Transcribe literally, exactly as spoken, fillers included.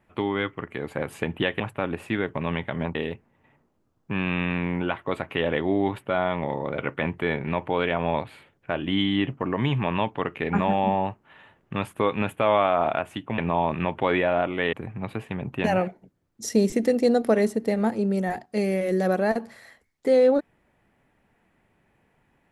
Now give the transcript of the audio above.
tuve porque, o sea, sentía que no establecido económicamente mm, las cosas que a ella le gustan o de repente no podríamos salir por lo mismo, ¿no? Porque Ajá. no, no, esto, no estaba así como que no, no podía darle, no sé si me entiendes. Claro, sí, sí te entiendo por ese tema y mira, eh, la verdad, te voy